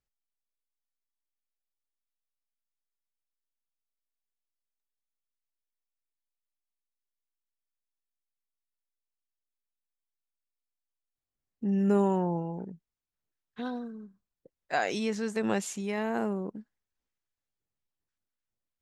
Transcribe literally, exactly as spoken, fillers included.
No. Ah, ay, eso es demasiado.